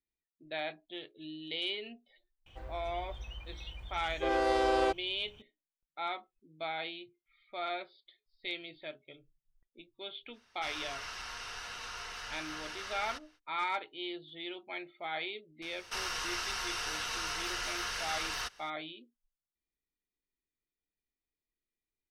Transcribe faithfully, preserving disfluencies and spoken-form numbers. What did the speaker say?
that length of spiral made up by first semicircle equals to pi r. And what is r? R is zero point five, therefore this is equal to zero point five pi